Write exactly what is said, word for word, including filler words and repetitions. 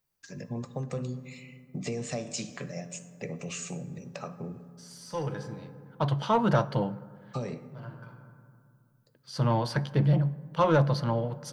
ですね。ほん本当に前菜チックなやつってことっすもんね、多分。そうですね。あとパブだと、はい。まあ、なんかそのさっき言ったみたいにパブだとそのおつ